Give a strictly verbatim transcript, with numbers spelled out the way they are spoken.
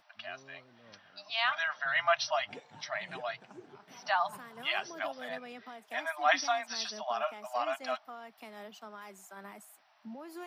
casting. Yeah. They're very much like trying to like stealth. Yeah, stealth. And, and then Life Science is just a lot of a lot of.